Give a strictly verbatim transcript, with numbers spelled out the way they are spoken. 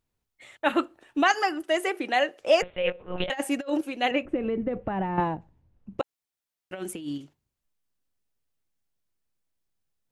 Más me gustó ese final. Ese hubiera sido un final excelente para Ron, sí.